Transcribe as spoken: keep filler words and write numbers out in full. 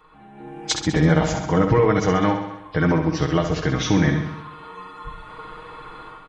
Y tenía razón. Con el pueblo venezolano tenemos muchos lazos que nos unen.